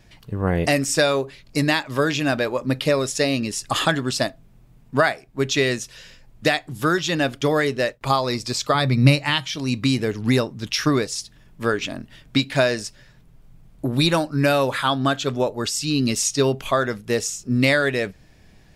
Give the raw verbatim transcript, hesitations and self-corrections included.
Right. And so in that version of it, what Michaela's saying is one hundred percent right, which is that version of Dory that Polly's describing may actually be the real, the truest version, because we don't know how much of what we're seeing is still part of this narrative.